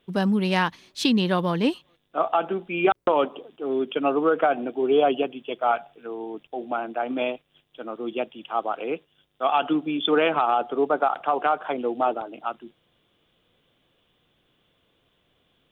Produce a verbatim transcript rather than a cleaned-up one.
ဥပမှုတွေကရှိနေတော့ပေါ့လေအာတူပီကတော့ဟိုကျွန်တော်တို့ဘက်ကငကိုရေကရက်တီချက်ကဟိုပုံမှန်တိုင်းပဲကျွန်တော်တို့ရက်တီထားပါတယ်တော့အာတူပီဆိုတဲ့ဟာသူတို့ဘက်ကအထောက်ထားခိုင်လုံမှသာလေအာတူ